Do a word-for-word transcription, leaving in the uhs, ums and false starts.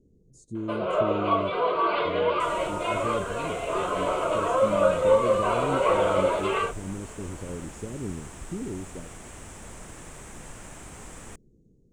It's due to uh, Isaiah Butler. Just double down on what the Prime Minister has already said, and it appears that